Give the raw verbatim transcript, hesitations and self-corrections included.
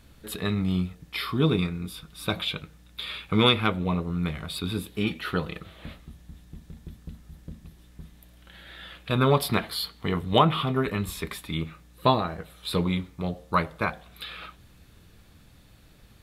It's in the trillions section, and we only have one of them there, so this is eight trillion. And then what's next? We have one hundred sixty-five, so we will write that.